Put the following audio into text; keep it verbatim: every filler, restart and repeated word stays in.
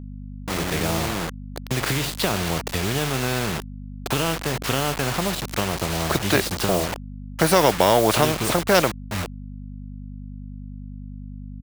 내가. 근데 그게 쉽지 않은 것 같아. 왜냐면은 불안할 때 불안할 때는 한없이 불안하잖아. 그때 진짜 어, 회사가 망하고 상, 그, 상패하는